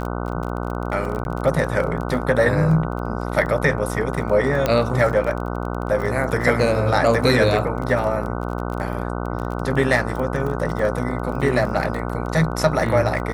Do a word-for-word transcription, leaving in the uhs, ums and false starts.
Ừ, có thể thử chung cái đấy À, phải có tiền một xíu thì mới ờ, ờ không theo được ấy. Tại vì chắc tôi chắc ngừng là lại đầu tới bây tư giờ được tôi không? cũng do ờ, chung đi làm thì vô tư, tại giờ tôi cũng đi Ừ. làm lại nên cũng chắc sắp lại quay Ừ. lại